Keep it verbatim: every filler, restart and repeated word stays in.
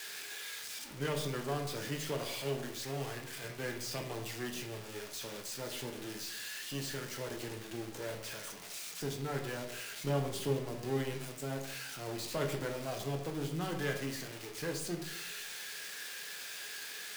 Nelson, who runs her, he's got to hold his line, and then someone's reaching on the outside, so that's what it is. He's going to try to get him to do a grab tackle. There's no doubt Melbourne Storm are brilliant at that. Uh, we spoke about it last night, but there's no doubt he's going to get tested.